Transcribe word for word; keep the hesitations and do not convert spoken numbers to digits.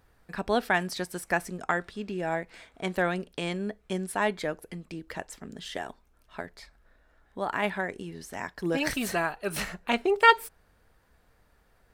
A couple of friends just discussing R P D R and throwing in inside jokes and deep cuts from the show. Heart. Well, I heart you, Zach. Looks. Thank you, Zach. I think that's